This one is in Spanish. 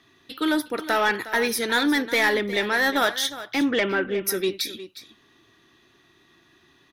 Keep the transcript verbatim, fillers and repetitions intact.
Los vehículos portaban, adicionalmente al emblema de Dodge, emblemas Mitsubishi.